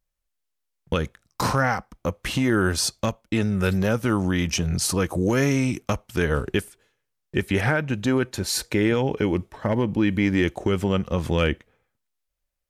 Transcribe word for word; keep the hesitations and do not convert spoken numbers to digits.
like crap appears up in the nether regions, like way up there. If if you had to do it to scale, it would probably be the equivalent of like